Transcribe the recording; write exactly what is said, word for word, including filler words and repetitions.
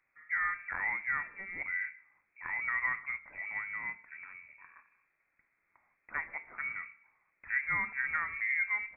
加一些物理，然后大概可以构造一个矩阵组织。然后肯定，矩阵矩阵第一根